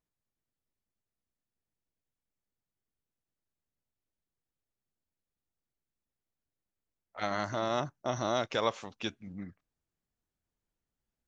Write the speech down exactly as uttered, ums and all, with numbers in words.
Aham, aham, aquela f- que